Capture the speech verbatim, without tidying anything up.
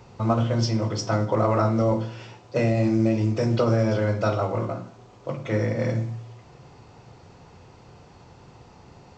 al margen, sino que están colaborando en el intento de reventar la huelga, porque